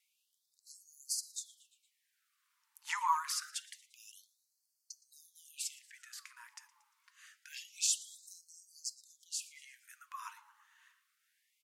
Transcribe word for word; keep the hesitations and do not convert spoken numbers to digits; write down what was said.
You are essential to the battle. You should be disconnected. The Holy Spirit is purpose for you in the body.